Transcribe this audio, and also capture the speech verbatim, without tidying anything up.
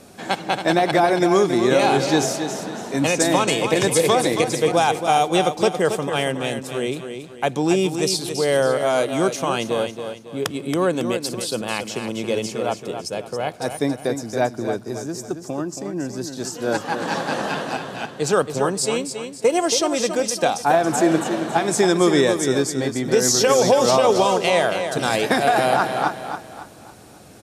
And that got in the movie, you know, yeah. It was just, just insane. And it's funny. It gets, and it's a, funny. It gets a big laugh. Uh, we have a clip here from Iron Man three. I believe this is where uh, you're trying to, you, you're in the midst of some action when you get interrupted. Is that correct? I think that's exactly what, is this the porn scene or is this just the... Is there a porn scene? They never show me the good stuff. I haven't seen the, I haven't seen the movie yet, so this may be very... This show, whole show won't air tonight. Uh,